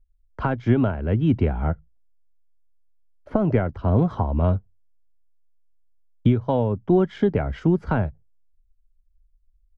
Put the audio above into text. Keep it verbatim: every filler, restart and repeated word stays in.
他只买了一点儿。放点糖好吗？以后多吃点蔬菜。